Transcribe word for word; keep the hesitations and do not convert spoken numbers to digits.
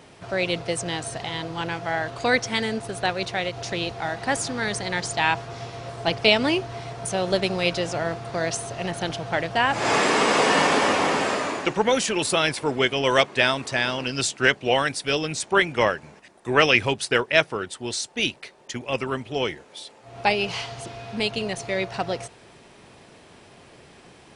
Operated business, and one of our core tenets is that we try to treat our customers and our staff like family. So living wages are, of course, an essential part of that. The promotional signs for Wiggle are up downtown, in the Strip, Lawrenceville, and Spring Garden. Gorelli hopes their efforts will speak to other employers. By making this very public